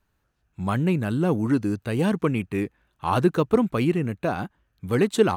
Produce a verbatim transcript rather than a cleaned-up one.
மண்ணை நல்லா உழுது தயார் பண்ணிட்டு அதுக்கு அப்புறம் பயிரை நட்டா விளைச்சல்